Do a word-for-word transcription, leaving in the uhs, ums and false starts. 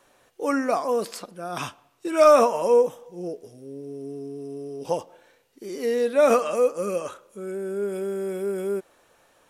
올라서라 이러 이러